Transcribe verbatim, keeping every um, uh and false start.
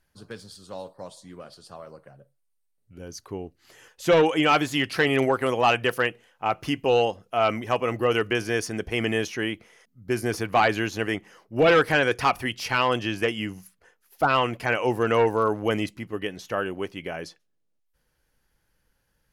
of businesses all across the U S is how I look at it. That's cool. So, you know, obviously you're training and working with a lot of different uh, people, um, helping them grow their business in the payment industry, business advisors and everything. What are kind of the top three challenges that you've found kind of over and over when these people are getting started with you guys?